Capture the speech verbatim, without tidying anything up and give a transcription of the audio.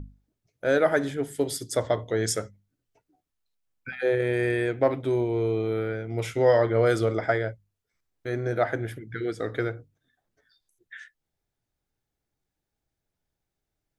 آه، الواحد يشوف فرصة سفر كويسة. آه، برضو آه، مشروع جواز ولا حاجة، لأن الواحد مش متجوز أو كده.